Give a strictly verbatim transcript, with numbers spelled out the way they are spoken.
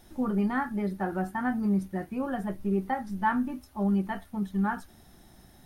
Coordinar des del vessant administratiu les activitats d'àmbits o unitats funcionals